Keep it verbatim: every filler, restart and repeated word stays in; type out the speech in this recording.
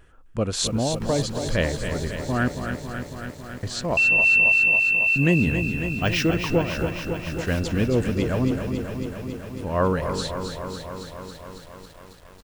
but a small price to pay for the acquirement I saw. Minion I should acquire and transmit over the element of our race.